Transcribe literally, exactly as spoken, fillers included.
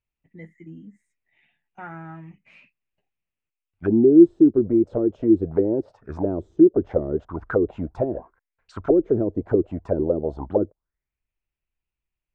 ethnicities. Um, the new SuperBeets Heart Chews Advanced is now supercharged with Co Q ten. Support your healthy Co Q ten levels in blood